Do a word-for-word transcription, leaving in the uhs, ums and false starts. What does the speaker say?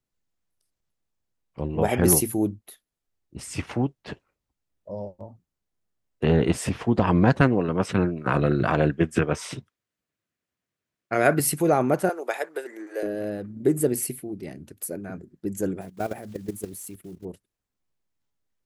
الله وبحب حلو. السي فود. السي فود. اه. آه، السي فود عامة ولا مثلا على ال- على البيتزا بس؟ انا بحب السي فود عامة، وبحب البيتزا بالسي فود. يعني انت بتسألني عن البيتزا اللي بحبها، بحب البيتزا بالسي فود برضه.